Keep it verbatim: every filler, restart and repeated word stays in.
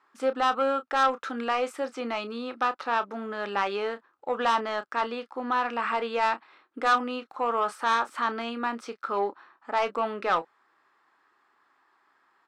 जेब्लाबो गाव थुनलाइ सोरजिनायनि बाथ्रा बुंनो लायो अब्लानो काली कुमार लाहारीया गावनि खर'सा सानै मानसिखौ रायगंग्याव